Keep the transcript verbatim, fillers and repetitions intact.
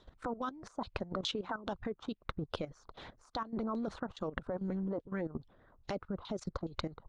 For one second, as she held up her cheek to be kissed, standing on the threshold of her moonlit room, Edward hesitated.